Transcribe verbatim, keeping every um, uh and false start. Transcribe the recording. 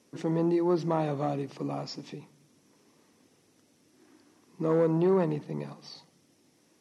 from India was Mayavadi philosophy. No one knew anything else.